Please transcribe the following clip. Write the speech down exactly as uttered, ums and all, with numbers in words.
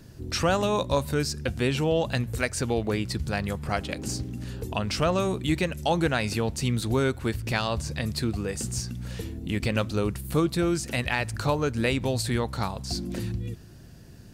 Trello offers a visual and flexible way to plan your projects. On Trello, you can organize your team's work with cards and to-do lists. You can upload photos and add colored labels to your cards.